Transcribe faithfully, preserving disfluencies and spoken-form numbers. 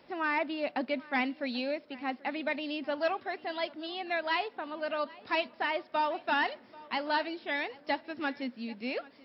The reason why I'd be a good friend for you is because everybody needs a little person like me in their life. I'm a little pint-sized ball of fun. I love insurance just as much as you do.